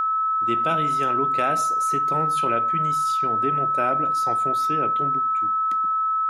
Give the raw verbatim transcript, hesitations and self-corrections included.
Des Parisiens loquaces s'étendent sur la punition démontable sans foncer à Tombouctou.